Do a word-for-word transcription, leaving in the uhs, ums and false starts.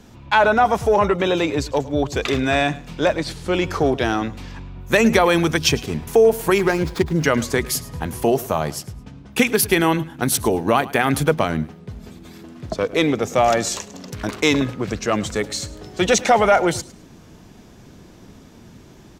Add another four hundred millilitres of water in there. Let this fully cool down. Then go in with the chicken. Four free-range chicken drumsticks and four thighs. Keep the skin on and score right down to the bone. So in with the thighs and in with the drumsticks. So just cover that with